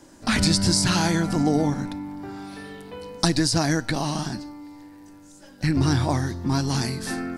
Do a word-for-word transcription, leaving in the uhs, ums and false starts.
I just desire the Lord. I desire God in my heart, my life.